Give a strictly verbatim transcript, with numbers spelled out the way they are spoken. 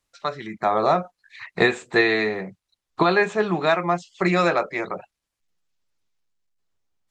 Facilita, ¿verdad? Este, ¿cuál es el lugar más frío de la Tierra?